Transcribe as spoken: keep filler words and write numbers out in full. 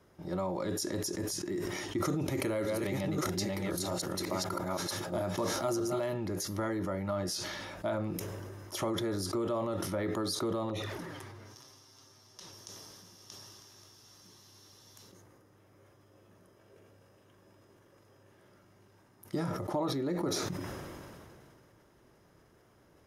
You know, it's it's it's it, you couldn't pick it out as being any particular type of tobacco, uh, but as a blend, it's very very nice. Um, throat hit is good on it. Vapor is good on it. Yeah, a quality liquid.